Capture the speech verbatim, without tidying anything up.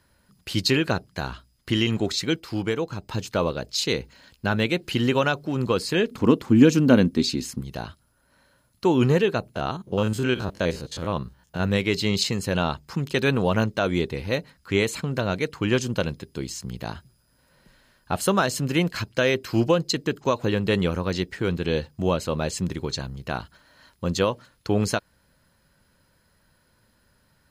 빚을 갚다, 빌린 곡식을 두 배로 갚아주다와 같이 남에게 빌리거나 꾼 것을 도로 돌려준다는 뜻이 있습니다. 또 은혜를 갚다, 원수를 갚다에서처럼 남에게 진 신세나 품게 된 원한 따위에 대해 그에 상당하게 돌려준다는 뜻도 있습니다. 앞서 말씀드린 갚다의 두 번째 뜻과 관련된 여러 가지 표현들을 모아서 말씀드리고자 합니다. 먼저 동사